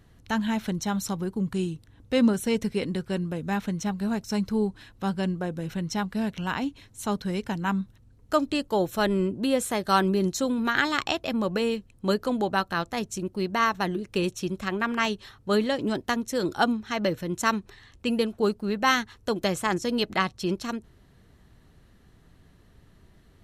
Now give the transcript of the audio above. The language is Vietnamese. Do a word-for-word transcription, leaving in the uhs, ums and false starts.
tăng hai phần trăm so với cùng kỳ. pê em xê thực hiện được gần bảy mươi ba phần trăm kế hoạch doanh thu và gần bảy mươi bảy phần trăm kế hoạch lãi sau thuế cả năm. Công ty cổ phần bia Sài Gòn miền Trung mã là ét em bê mới công bố báo cáo tài chính quý ba và lũy kế chín tháng năm nay với lợi nhuận tăng trưởng âm hai mươi bảy phần trăm. Tính đến cuối quý ba, tổng tài sản doanh nghiệp đạt chín trăm